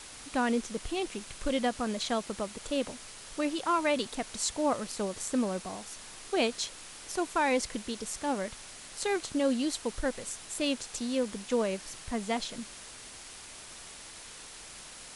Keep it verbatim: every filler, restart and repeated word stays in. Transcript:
gone into the pantry to put it up on the shelf above the table, where he already kept a score or so of similar balls, which, so far as could be discovered, served no useful purpose save to yield the joy of possession.